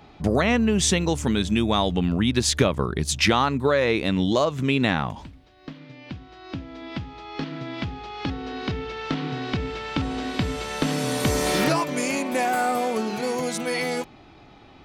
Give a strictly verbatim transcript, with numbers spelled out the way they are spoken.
Brand new single from his new album, Rediscover. It's John Gray and Love Me Now.